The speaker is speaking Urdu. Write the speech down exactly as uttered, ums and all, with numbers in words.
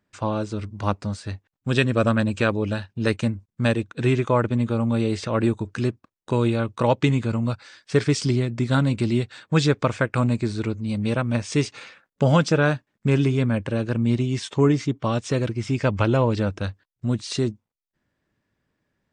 الفاظ اور باتوں سے. مجھے نہیں پتا میں نے کیا بولا ہے، لیکن میں ری ریکارڈ بھی نہیں کروں گا یا اس آڈیو کو کلپ کو یا کراپ بھی نہیں کروں گا، صرف اس لیے دکھانے کے لیے. مجھے پرفیکٹ ہونے کی ضرورت نہیں ہے، میرا میسیج پہنچ رہا ہے، میرے لیے یہ میٹر ہے. اگر میری اس تھوڑی سی بات سے اگر کسی کا بھلا ہو جاتا ہے، مجھ سے